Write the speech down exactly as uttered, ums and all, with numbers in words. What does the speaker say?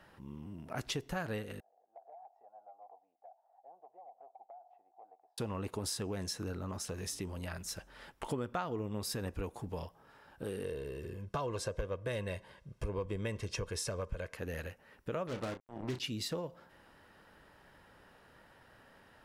mh, accettare la grazia nella loro vita e non dobbiamo preoccuparci di quelle che sono le conseguenze della nostra testimonianza, come Paolo non se ne preoccupò. Eh, Paolo sapeva bene probabilmente ciò che stava per accadere, però aveva deciso